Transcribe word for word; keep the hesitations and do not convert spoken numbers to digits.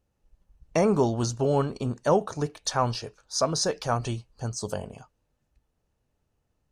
Engel was born in Elk Lick Township, Somerset County, Pennsylvania.